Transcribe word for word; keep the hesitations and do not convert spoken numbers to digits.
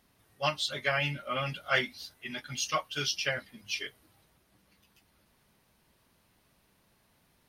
Once again earned eighth in the Constructors' Championship.